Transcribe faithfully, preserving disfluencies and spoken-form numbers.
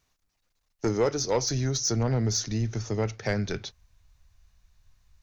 The word is also used synonymously with the word "pandit".